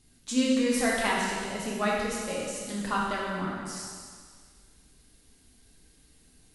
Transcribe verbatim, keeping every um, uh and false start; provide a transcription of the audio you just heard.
Jude grew sarcastic as he wiped his face and cocked at remarks.